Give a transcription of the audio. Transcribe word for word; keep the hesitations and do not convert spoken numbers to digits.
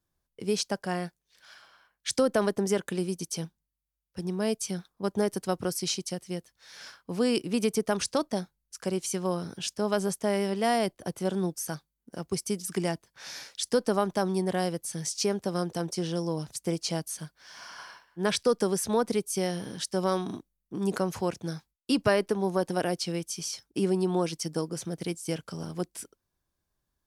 вещь такая. Что вы там в этом зеркале видите? Понимаете? Вот на этот вопрос ищите ответ. Вы видите там что-то, скорее всего, что вас заставляет отвернуться, опустить взгляд. Что-то вам там не нравится, с чем-то вам там тяжело встречаться. На что-то вы смотрите, что вам некомфортно. И поэтому вы отворачиваетесь, и вы не можете долго смотреть в зеркало. Вот